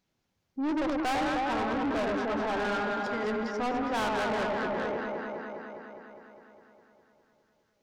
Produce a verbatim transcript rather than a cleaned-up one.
یه دختر خانم داره شوهرم که امسال تولد داره.